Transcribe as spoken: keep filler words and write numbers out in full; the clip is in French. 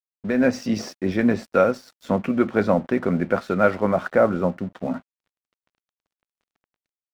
Bénassis et Genestas sont tous deux présentés comme des personnages remarquables en tout point.